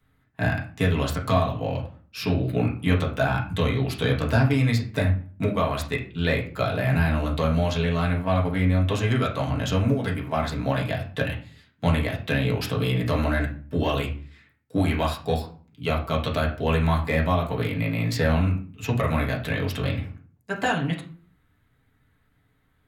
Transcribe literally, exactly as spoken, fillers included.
ää, tietynlaista kalvoa suuhun, jota tää, toi juusto, jota tämä viini sitten mukavasti leikkailee. Ja näin ollen toi mooselilainen valkoviini on tosi hyvä tohon. Ja se on muutenkin varsin monikäyttöinen, monikäyttöinen juustoviini. Tommonen puoli kuivahko ja kautta tai puoli makea valkoviini, niin se on super monikäyttöinen juustoviini. No tää oli nyt